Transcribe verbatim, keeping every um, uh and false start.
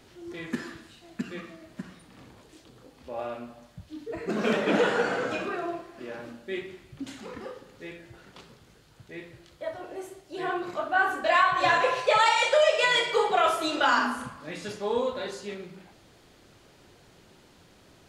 Beep. Beep. One. Děkuju. Jan. Beep. Beep. Beep. Já to nestíhám od vás brát, já bych chtěla jet tu igelitku, prosím vás. Nejste spolu, tady s tím